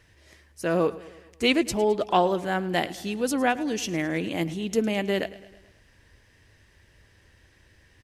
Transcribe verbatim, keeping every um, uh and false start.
So David told all of them that he was a revolutionary and he demanded